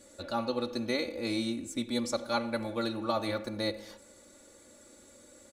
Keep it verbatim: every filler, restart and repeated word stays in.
കാന്തപുരത്തിൻ്റെ ഈ C P M സർക്കാരിൻ്റെ മുകളിലുള്ള അദ്ദേഹത്തിൻ്റെ